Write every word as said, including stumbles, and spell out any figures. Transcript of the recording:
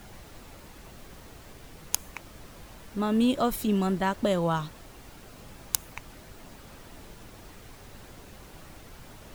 Mami ofi mandakpe wa.